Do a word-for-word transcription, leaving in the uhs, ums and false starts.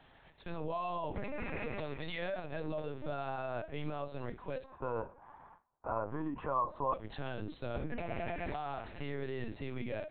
It's been a while since I've done a video. I've had a lot of uh, emails and requests for uh, Voodoo Child Slight Returns, so uh, here it is, here we go.